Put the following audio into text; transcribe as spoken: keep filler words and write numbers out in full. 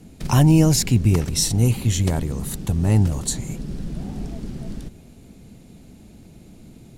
Anielsky biely sneh žiaril v tme noci.